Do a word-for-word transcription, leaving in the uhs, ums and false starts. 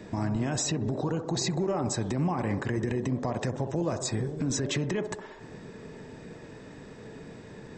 România se bucură cu siguranță de mare încredere din partea populației, însă ce-i drept,